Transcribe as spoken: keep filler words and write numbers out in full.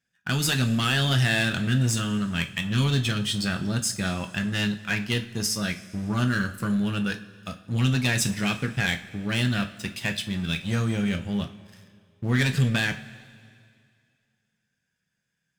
I was like a mile ahead. I'm in the zone. I'm like, I know where the junction's at. Let's go. And then I get this like runner from one of the uh, one of the guys that dropped their pack, ran up to catch me and be like, yo, yo, yo, hold up. We're going to come back